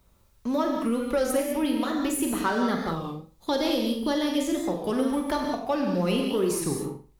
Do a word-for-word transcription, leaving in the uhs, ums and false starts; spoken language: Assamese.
মই গ্ৰুপ প্ৰজেক্টবোৰ ইমান বেছি ভাল নাপাওঁ। সদায় এনেকুৱা লাগে যেন সকলোবোৰ কাম অকল ময়েই কৰিছোঁ।